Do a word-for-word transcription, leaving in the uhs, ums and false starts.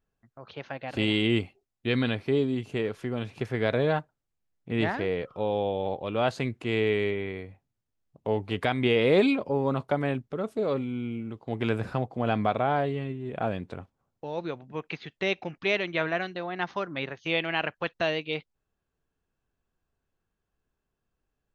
O jefa de carrera. Sí, yo me enojé y dije, fui con el jefe de carrera y ¿Ya? dije, o, o lo hacen que, o que cambie él, o nos cambie el profe, o el- como que les dejamos como la embarrada ahí, ahí adentro. Obvio, porque si ustedes cumplieron y hablaron de buena forma y reciben una respuesta de que